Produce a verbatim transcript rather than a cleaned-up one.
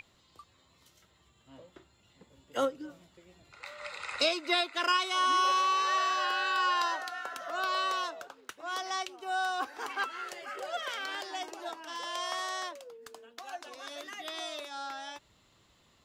Oh, A J Karaya! Wow! Walang jo! Walang jo ka!